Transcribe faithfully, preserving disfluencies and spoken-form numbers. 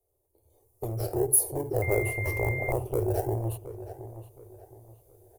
Im Sturzflug erreichen Steinadler Geschwindigkeiten